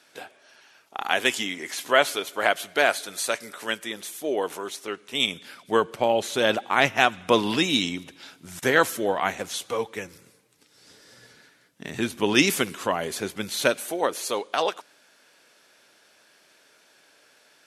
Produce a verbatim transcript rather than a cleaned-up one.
I think he expressed this perhaps best in Second Corinthians four, verse thirteen, where Paul said, I have believed, therefore I have spoken. And his belief in Christ has been set forth so eloquently